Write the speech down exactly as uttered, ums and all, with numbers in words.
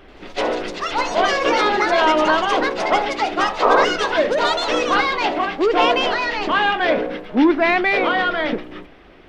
Who's Amy? Who's Amy? Who's Amy?